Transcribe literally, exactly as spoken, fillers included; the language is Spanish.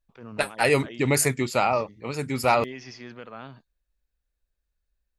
pero no, Ah, ahí, yo, yo ahí, me sentí usado, sí, yo me sentí usado. sí, sí, sí, es verdad.